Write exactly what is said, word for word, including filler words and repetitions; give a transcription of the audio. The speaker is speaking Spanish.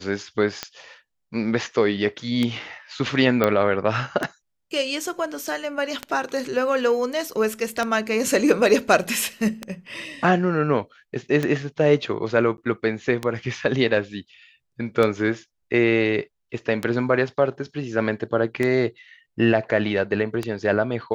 Entonces, pues mm, estoy aquí sufriendo, la verdad. ¿Qué? ¿Y eso cuando sale en varias partes, luego lo unes o es que está mal que haya salido en varias partes? Ah, no, no, no. Es, es- eso está hecho. O sea, lo, lo pensé para que saliera así. Entonces, eh, está impreso en varias partes precisamente para que la calidad de la impresión sea la mejor